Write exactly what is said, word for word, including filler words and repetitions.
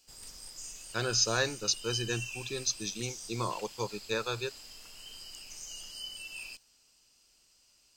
Kann es sein, dass Präsident Putins Regime immer autoritärer wird?